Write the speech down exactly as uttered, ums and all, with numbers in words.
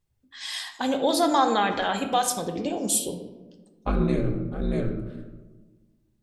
Hani o zamanlar dahi basmadı biliyor musun? Anlıyorum, anlıyorum.